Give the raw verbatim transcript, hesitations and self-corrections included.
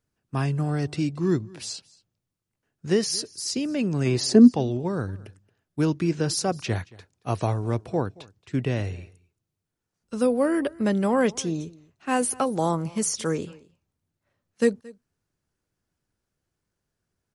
minority groups. This seemingly simple word will be the subject of our report today. The word minority has a long history. The